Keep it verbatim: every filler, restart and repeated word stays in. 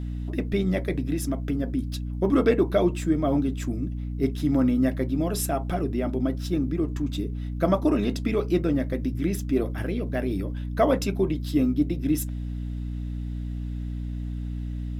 dhi piny nyaka digris ma piny abich. Obiro bedo ka ochwe maonge chung' e kimone nyaka gimoro sa apar odhiambo ma chieng' biro tuche, kama koro liet biro idho nyaka digris piero ariyo gariyo ka watieko odiechieng' gi digris